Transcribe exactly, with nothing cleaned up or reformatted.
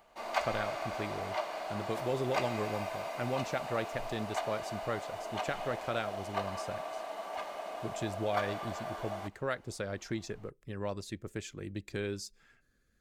cut out completely, and the book was a lot longer at one point. And one chapter I kept in despite some protest. The chapter I cut out was the one on sex, which is why you think you're probably correct to say I treat it, but you know, rather superficially, because